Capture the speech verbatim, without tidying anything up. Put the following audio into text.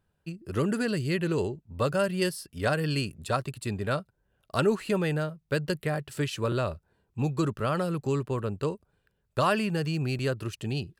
రెండువేల ఏడులో బగారియస్ యారెల్లి జాతికి చెందిన అనూహ్యమైన పెద్ద క్యాట్ ఫిష్ వల్ల ముగ్గురు ప్రాణాలు కోల్పోవడంతో కాళి నది మీడియా దృష్టిని